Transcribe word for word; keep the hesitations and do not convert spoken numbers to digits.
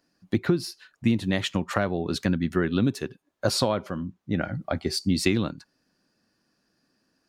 because the international travel is going to be very limited, aside from, you know, I guess New Zealand,